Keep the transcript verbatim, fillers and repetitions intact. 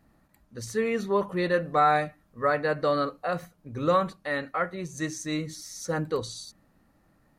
The series was created by writer Donald F. Glut and artist J C Santos.